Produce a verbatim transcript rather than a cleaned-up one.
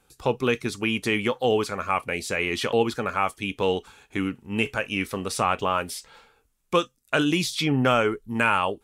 public as we do, you're always going to have naysayers. You're always going to have people who nip at you from the sidelines. But at least you know now